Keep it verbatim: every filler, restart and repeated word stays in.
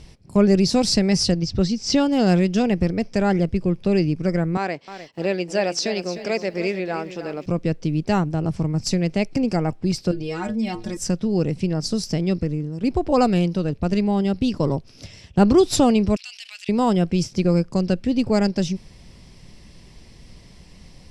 Con le risorse messe a disposizione, la Regione permetterà agli apicoltori di programmare e realizzare azioni concrete per il rilancio della propria attività, dalla formazione tecnica all'acquisto di armi e attrezzature, fino al sostegno per il ripopolamento del patrimonio apicolo. L'Abruzzo ha un importante patrimonio apistico che conta più di quarantacinque